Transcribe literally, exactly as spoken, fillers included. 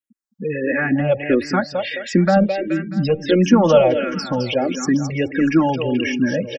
eğer ne yapıyorsak. Şimdi ben yatırımcı olarak soracağım, senin bir yatırımcı olduğunu düşünerek.